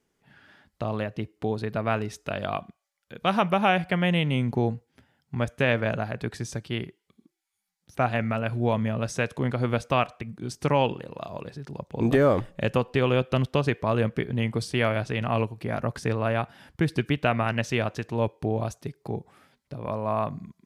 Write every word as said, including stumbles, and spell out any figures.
tallia tippuu siitä välistä ja vähän, vähän ehkä meni niin kuin mun mielestä T V-lähetyksissäkin vähemmälle huomiolle se, että kuinka hyvä startti Strollilla oli sitten lopulta. Joo. Et Otti oli ottanut tosi paljon niin kuin sijoja siinä alkukierroksilla ja pystyi pitämään ne sijat sitten loppuun asti, kun tavallaan